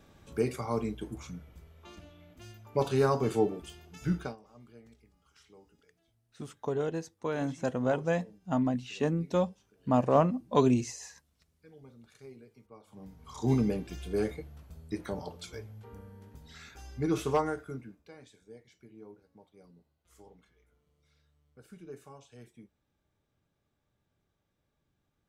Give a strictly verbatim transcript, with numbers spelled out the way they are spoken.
beetverhouding te oefenen. Materiaal bijvoorbeeld buccaal aanbrengen in een gesloten beet. Sus colores pueden ser verde, amarillento, marrón o gris. En om met een gele in plaats van een groene mengtip te werken, dit kan alle twee. Middels de wangen kunt u tijdens de verwerkingsperiode het materiaal nog vormgeven. Met Future Day Fast heeft u